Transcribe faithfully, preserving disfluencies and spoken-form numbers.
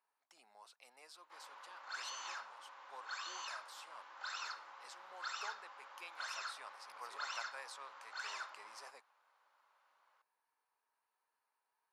en eso que soñamos por una acción. Es un montón de pequeñas acciones y por eso me encanta eso que, que, que dices de